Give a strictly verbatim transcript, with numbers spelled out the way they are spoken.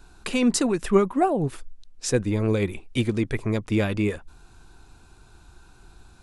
came to it through a grove," said the young lady, eagerly picking up the idea.